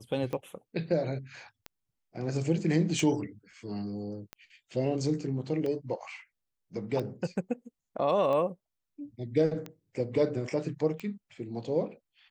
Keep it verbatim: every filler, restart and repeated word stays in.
اسبانيا تحفه. انا سافرت الهند شغل ف... فانا نزلت المطار لقيت بقر. ده بجد. اه اه. ده بجد ده بجد انا طلعت الباركينج في المطار،